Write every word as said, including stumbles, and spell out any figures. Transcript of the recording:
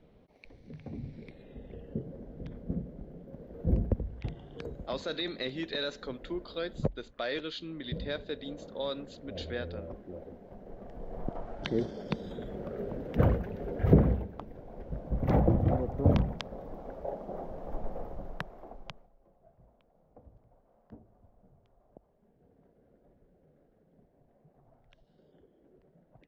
Außerdem erhielt er das Komturkreuz des Bayerischen Militärverdienstordens mit Schwertern. Okay.